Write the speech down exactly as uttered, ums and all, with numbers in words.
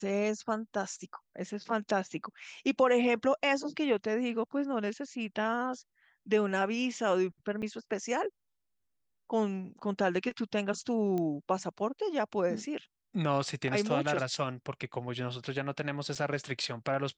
Ese es fantástico, ese es fantástico. Y por ejemplo, esos que yo te digo, pues no necesitas de una visa o de un permiso especial, con, con tal de que tú tengas tu pasaporte, ya puedes ir. No, sí tienes Hay toda la muchos. razón, porque como yo- nosotros ya no tenemos esa restricción para los